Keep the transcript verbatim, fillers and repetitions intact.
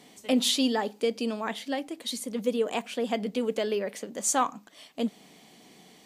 And she liked it. Do you know why she liked it? Because she said the video actually had to do with the lyrics of the song. And